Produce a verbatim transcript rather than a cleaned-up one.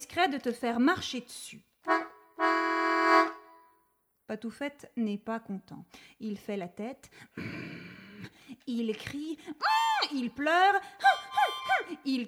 discret de te faire marcher dessus. Patoufette n'est pas content. Il fait la tête, il crie, il pleure, il